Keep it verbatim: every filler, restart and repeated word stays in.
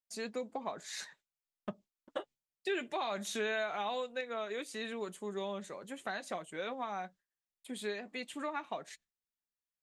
其实都不好吃，就是不好吃。然后那个，尤其是我初中的时候，就是反正小学的话，就是比初中还好吃。